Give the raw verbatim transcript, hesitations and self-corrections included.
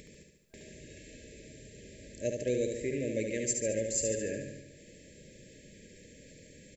Отрывок фильма «Богемская рапсодия».